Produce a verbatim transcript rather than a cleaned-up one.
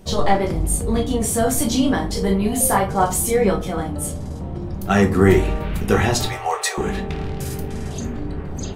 Evidence linking Sosajima to the new Cyclops serial killings. I agree, but there has to be more to it.